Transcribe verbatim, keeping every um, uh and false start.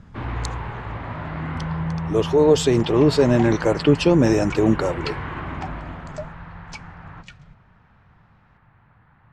Los juegos se introducen en el cartucho mediante un cable.